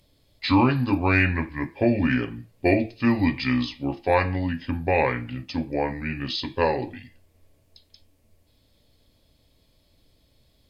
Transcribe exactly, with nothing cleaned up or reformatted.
During the reign of Napoleon, both villages were finally combined into one municipality.